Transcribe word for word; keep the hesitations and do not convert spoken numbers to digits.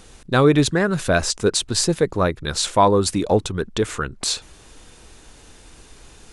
Now it is manifest that specific likeness follows the ultimate difference.